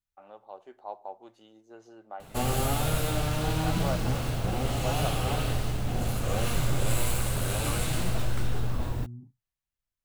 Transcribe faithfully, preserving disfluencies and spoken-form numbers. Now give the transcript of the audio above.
反而跑去跑跑步机，这是蛮。